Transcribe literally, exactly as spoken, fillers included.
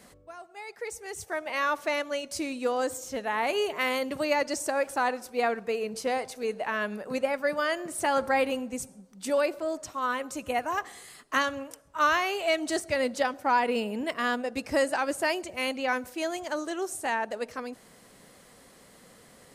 Well, Merry Christmas from our family to yours today, and we are just so excited to be able to be in church with um, with everyone, celebrating this joyful time together. Um, I am just going to jump right in um, because I was saying to Andy, I'm feeling a little sad that we're coming